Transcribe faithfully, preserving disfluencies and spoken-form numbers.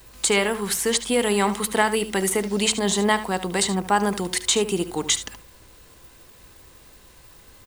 Вчера в същия район пострада и петдесетгодишна жена, която беше нападната от четири кучета.